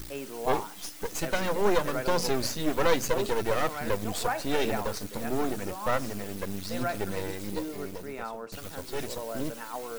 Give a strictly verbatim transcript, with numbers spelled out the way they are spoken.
Ouais. C'est un héros et en même temps c'est aussi, voilà, il savait qu'il y avait des rafles, il a voulu sortir, il aimait danser le tango, il aimait les femmes, il aimait la musique, il aimait, il, il, il, il, il, il, il est sorti, il est sorti.